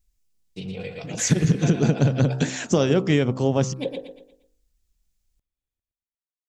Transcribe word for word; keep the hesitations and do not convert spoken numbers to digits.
いい匂いが。そう、よく言えば香ばしい。